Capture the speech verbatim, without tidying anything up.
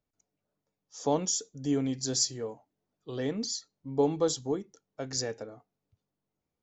Fonts d'ionització: lents, bombes buit, etcètera.